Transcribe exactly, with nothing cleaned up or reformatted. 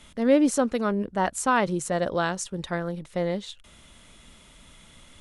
"There may be something on that side," he said at last, when Tarling had finished.